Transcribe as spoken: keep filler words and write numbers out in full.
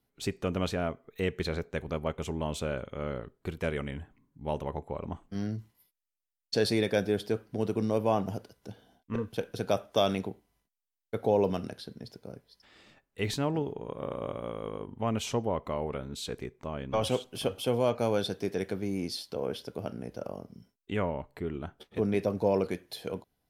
sitten on tämmöisiä eeppisiä settejä, kuten vaikka sulla on se ö, Criterionin valtava kokoelma. Mm. Se ei siinäkään tietysti ole muuta kuin noin vanhat, että mm. se, se kattaa niin kuin kolmanneksen niistä kaikista. Eikö ne ollut äh, vain ne Sova-kauden setit tainoista? No, so, so, Sova-kauden setit, eli viisitoista, kohan niitä on. Joo, kyllä. Kun Et... niitä on kolmekymmentä, on